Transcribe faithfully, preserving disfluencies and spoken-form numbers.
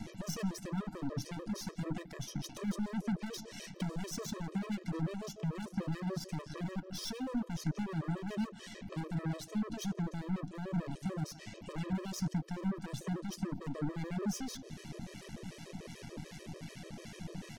Además, en este marco industrial se fabrican sustratos magnéticos que a veces se obtienen probados por ordenadores que generan solo un positivo monómero entre las ciento setenta y uno pruebas realizadas y algunas efectuaron trescientos cincuenta y nueve análisis.